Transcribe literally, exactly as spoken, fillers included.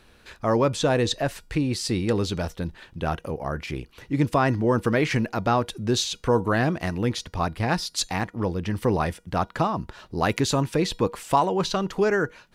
Our website is f p c elizabethton dot org. You can find more information about this program and links to podcasts at religion for life dot com. Like us on Facebook, follow us on Twitter,